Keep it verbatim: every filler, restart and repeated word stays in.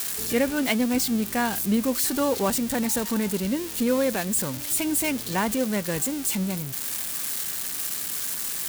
여러분 안녕하십니까? 미국 수도 워싱턴에서 보내드리는 브이오에이 방송 생생 라디오 매거진 장량입니다.